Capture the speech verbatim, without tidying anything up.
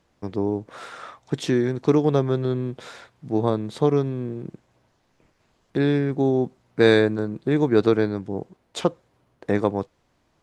너, 그치. 그러고 나면은 뭐 한 서른 일곱에는 일곱 여덟에는 뭐 첫 애가 뭐